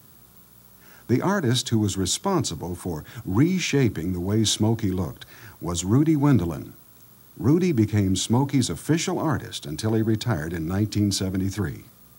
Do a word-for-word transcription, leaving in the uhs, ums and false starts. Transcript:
The artist who was responsible for reshaping the way Smokey looked was Rudy Wendelin. Rudy became Smokey's official artist until he retired in nineteen seventy-three.